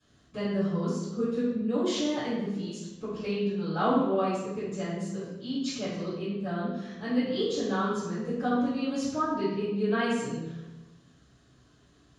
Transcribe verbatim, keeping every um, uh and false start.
Then the host, who took no share in the feast, proclaimed in a loud voice the contents of each kettle in turn, and at each announcement the company responded in unison.